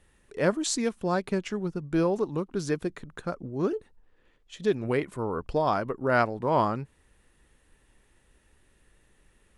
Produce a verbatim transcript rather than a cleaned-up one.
Ever see a flycatcher with a bill that looked as if it could cut wood? She didn't wait for a reply, but rattled on.